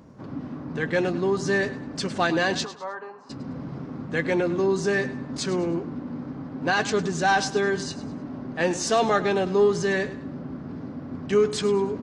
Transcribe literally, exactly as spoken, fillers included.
They're going to lose it to financial burdens. They're going to lose it to natural disasters. And some are going to lose it due to